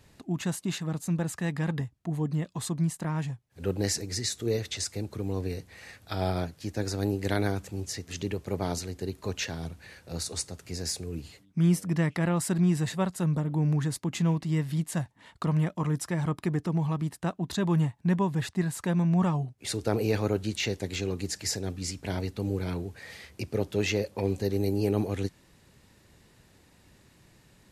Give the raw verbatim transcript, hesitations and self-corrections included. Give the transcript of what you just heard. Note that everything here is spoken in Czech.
Účasti Schwarzenberské gardy, původně osobní stráže. Dodnes existuje v Českém Krumlově a ti takzvaní granátníci vždy doprovázeli tedy kočár z ostatky zesnulých. Míst, kde Karel sedmý ze Schwarzenbergu může spočinout, je více. Kromě orlické hrobky by to mohla být ta u Třeboně nebo ve Štýrském Murau. Jsou tam i jeho rodiče, takže logicky se nabízí právě to Murau, i protože on tedy není jenom orlický.